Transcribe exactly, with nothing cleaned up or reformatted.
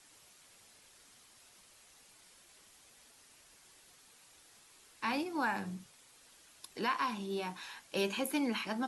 ايوه. لا هي هي تحس ان الحاجات ما